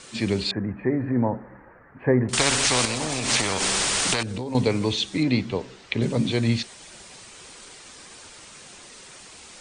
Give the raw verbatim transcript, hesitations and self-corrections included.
del sedicesimo c'è il terzo annunzio del dono dello Spirito che l'Evangelista